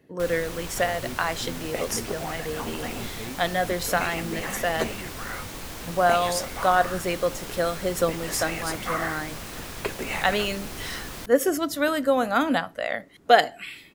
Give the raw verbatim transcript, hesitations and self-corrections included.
literally said I should be able to kill my baby. Another sign that said, well, God was able to kill his only son, why can't I? I mean, this is what's really going on out there. But